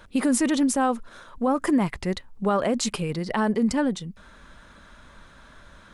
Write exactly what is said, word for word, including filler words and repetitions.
He considered himself well-connected, well-educated, and intelligent.